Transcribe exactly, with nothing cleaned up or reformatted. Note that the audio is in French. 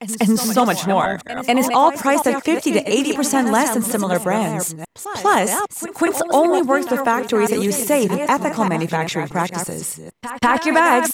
And, and so, so much more. more. And it's all priced at fifty to eighty percent less than similar brands. Plus, Quince only works with factories that use safe and ethical manufacturing practices. Pack your bags.